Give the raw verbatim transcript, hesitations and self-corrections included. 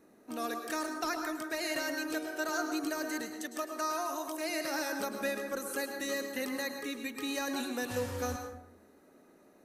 नाल करदा कंपेयर नी मित्रा दी नजर च बंदा ओ फेल है नब्बे परसेंट इत्थे नेगेटिविटी नी मैं लोकां